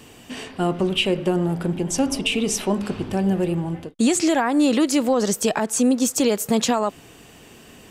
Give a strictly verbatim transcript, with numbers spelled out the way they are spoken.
получать данную компенсацию через фонд капитального ремонта. Если ранее люди в возрасте от семидесяти лет сначала